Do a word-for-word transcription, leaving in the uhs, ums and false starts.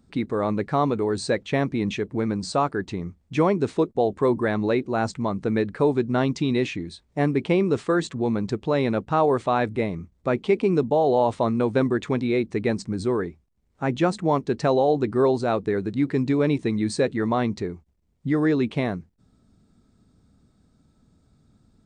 Keeper on the Commodores' S E C Championship women's soccer team, joined the football program late last month amid COVID nineteen issues and became the first woman to play in a Power five game by kicking the ball off on November twenty-eighth against Missouri. "I just want to tell all the girls out there that you can do anything you set your mind to. You really can."